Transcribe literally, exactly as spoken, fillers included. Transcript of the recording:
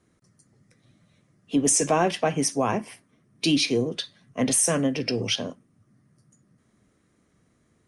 He was survived by his wife, Diethild, and a son and a daughter.